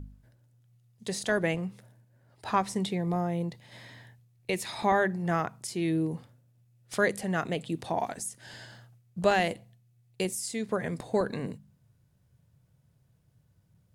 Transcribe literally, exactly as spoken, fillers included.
disturbing pops into your mind, it's hard not to, for it to not make you pause. But it's super important